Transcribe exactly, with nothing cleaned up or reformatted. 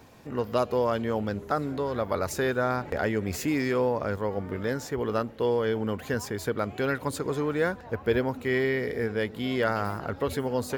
Los datos han ido aumentando, las balaceras, hay homicidios, hay robo con violencia, por lo tanto es una urgencia y se planteó en el Consejo de Seguridad. Esperemos que de aquí a, al próximo Consejo